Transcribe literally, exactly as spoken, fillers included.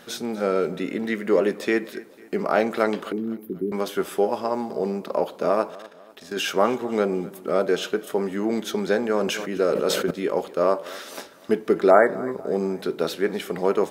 Wir müssen die Individualität im Einklang bringen mit dem, was wir vorhaben, und auch da diese Schwankungen, ja, der Schritt vom Jugend- zum Seniorenspieler, dass wir die auch da mit begleiten, und das wird nicht von heute auf